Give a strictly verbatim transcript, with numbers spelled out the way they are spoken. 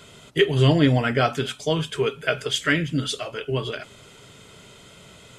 It was only when I got this close to it that the strangeness of it was evident.